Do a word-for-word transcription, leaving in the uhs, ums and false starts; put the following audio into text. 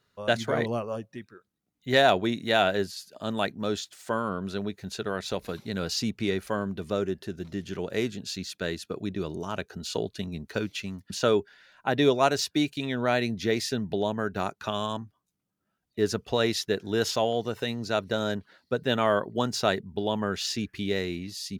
Uh, That's you right. Go a lot, lot deeper. Yeah, we yeah, it's unlike most firms, and we consider ourselves a you know a C P A firm devoted to the digital agency space, but we do a lot of consulting and coaching. So I do a lot of speaking and writing. Jason Blummer dot com is a place that lists all the things I've done. But then our one site, Blummer C P As, C